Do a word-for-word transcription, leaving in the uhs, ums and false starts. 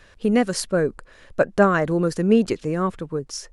He never spoke, but died almost immediately afterwards.